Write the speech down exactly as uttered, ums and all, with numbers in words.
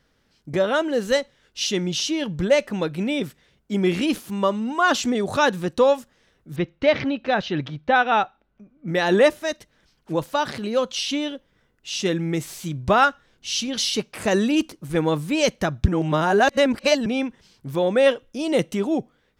גרם לזה שמשיר בלק מגניב עם ריף ממש מיוחד וטוב וטכניקה של גיטרה מאלפת, הוא הפך להיות שיר של מסיבה, שיר שקליט ומביא את הבנומלה דמקלנים ואומר, הנה תראו,